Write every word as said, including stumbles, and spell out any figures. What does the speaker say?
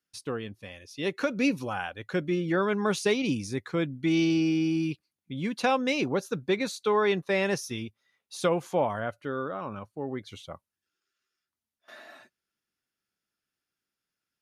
story in fantasy. It could be Vlad. It could be Yerman Mercedes. It could be, you tell me, what's the biggest story in fantasy so far after, I don't know, four weeks or so?